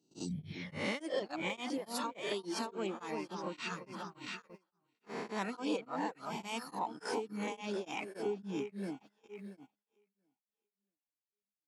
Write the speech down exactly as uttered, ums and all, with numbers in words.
ถ้าเกิดกับแม่ที่แบบชอบตีชอบโวยวายก็คนผ่านแต่ไม่เขาเห็นว่าแบบแม่ของขึ้นแม่แย่ขึ้น